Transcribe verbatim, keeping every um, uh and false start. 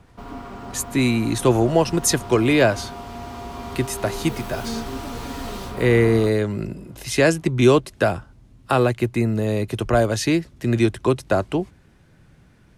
στη, στο βωμό της ευκολίας και της ταχύτητας, ε, θυσιάζει την ποιότητα αλλά και, την, και το privacy, την ιδιωτικότητά του,